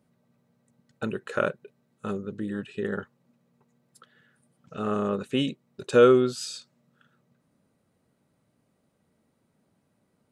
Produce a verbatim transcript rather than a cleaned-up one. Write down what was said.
undercut of the beard here. Uh, the feet, the toes.